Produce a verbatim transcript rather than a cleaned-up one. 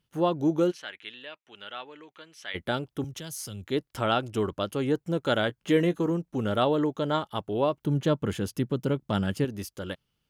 वा गूगल सारकिल्या पुनरावलोकन साइटांक तुमच्या संकेतथळाक जोडपाचो यत्न करात जेणे करून पुनरावलोकनां आपोआप तुमच्या प्रशस्तीपत्रक पानाचेर दिसतले.